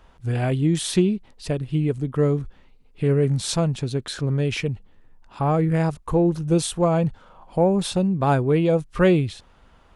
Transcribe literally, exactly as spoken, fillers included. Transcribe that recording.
"There you see," said he of the Grove, hearing Sancho's exclamation, "how you have called this wine whoreson by way of praise.